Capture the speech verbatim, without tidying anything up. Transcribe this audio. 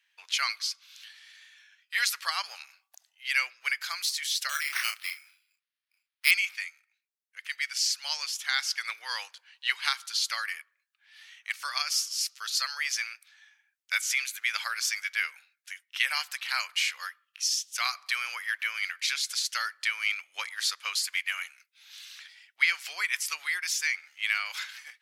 chunks. Here's the problem. You know, when it comes to starting a company, anything, it can be the smallest task in the world, you have to start it. And for us, for some reason, that seems to be the hardest thing to do. To get off the couch or stop doing what you're doing or just to start doing what you're supposed to be doing. We avoid, it's the weirdest thing, you know.